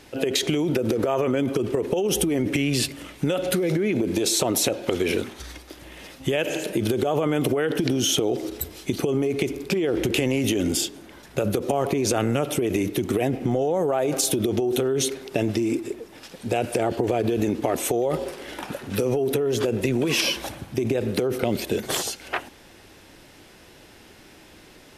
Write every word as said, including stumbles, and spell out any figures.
exclude that the government could propose to M Ps not to agree with this sunset provision. Yet, if the government were to do so, it will make it clear to Canadians that the parties are not ready to grant more rights to the voters than the, that they are provided in Part four, the voters that they wish they get their confidence.